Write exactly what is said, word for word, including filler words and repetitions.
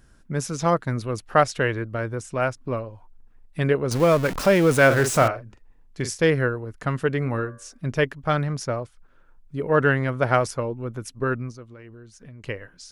Missus Hawkins was prostrated by this last blow, and it was well that Clay was at her side, to stay her with comforting words, and take upon himself the ordering of the household with its burdens of labors and cares.